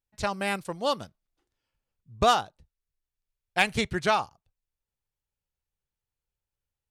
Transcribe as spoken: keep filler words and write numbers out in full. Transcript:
tell man from woman, but, and keep your job.